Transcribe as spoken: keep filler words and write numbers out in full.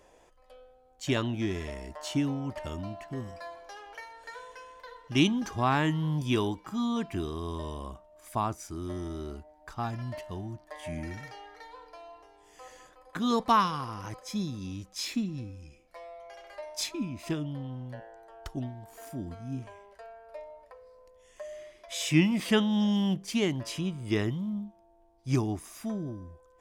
江月秋澄澈，临船有歌者，发此堪愁绝。歌罢寄气，气声通复夜。寻声见其人，有负